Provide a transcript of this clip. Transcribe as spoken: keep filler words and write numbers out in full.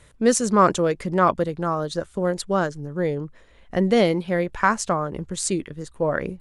Missus Mountjoy could not but acknowledge that Florence was in the room, and then Harry passed on in pursuit of his quarry.